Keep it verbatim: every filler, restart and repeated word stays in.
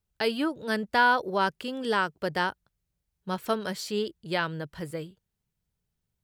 ꯑꯌꯨꯛ ꯉꯟꯇꯥ ꯋꯥꯀꯤꯡ ꯂꯥꯛꯄꯗ ꯃꯐꯝ ꯑꯁꯤ ꯌꯥꯝꯅ ꯐꯖꯩ꯫